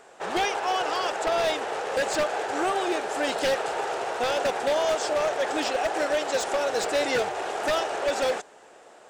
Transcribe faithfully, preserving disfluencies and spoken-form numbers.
Right on half-time, it's a brilliant free kick, and applause for Art McLeish and every Rangers fan in the stadium. That was out.